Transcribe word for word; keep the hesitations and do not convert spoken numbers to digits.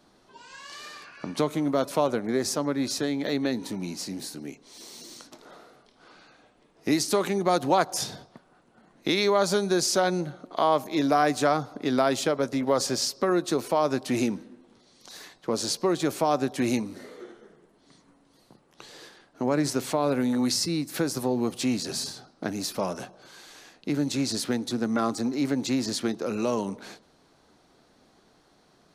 I'm talking about fathering. There's somebody saying amen to me, it seems to me. He's talking about what? He wasn't the son of Elijah, Elisha, but he was a spiritual father to him. It was a spiritual father to him. And what is the fathering? We see it first of all with Jesus and his father. Even Jesus went to the mountain. Even Jesus went alone